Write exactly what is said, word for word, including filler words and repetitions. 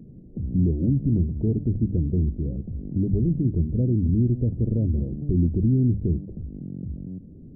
Lo último en cortes y tendencias lo podés encontrar en Mirta Serrano, Peluquería Unisex.